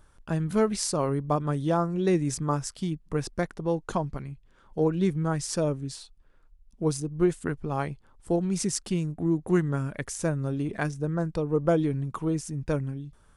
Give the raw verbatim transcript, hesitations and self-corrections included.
I'm very sorry, but my young ladies must keep respectable company, or leave my service," was the brief reply, for Missus King grew grimmer externally as the mental rebellion increased internally.